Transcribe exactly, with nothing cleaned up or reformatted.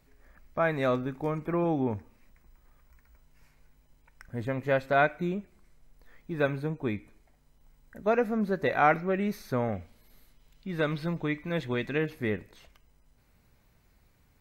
Painel de controlo. Vejamos que já está aqui e damos um clique. Agora vamos até hardware e som e damos um clique nas letras verdes.